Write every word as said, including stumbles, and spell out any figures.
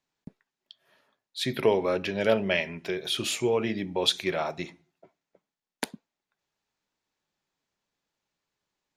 Si trova generalmente su suoli di boschi radi.